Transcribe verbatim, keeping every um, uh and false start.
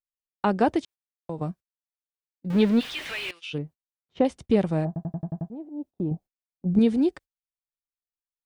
Агата Чехова. Дневники своей лжи. Часть первая. Дневники. Дневник